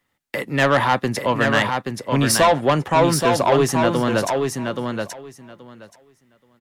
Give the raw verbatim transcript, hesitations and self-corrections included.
It never happens it overnight. Never happens overnight. When you solve one problem, there's always another one. That's always another one. That's always another one. That's always another one.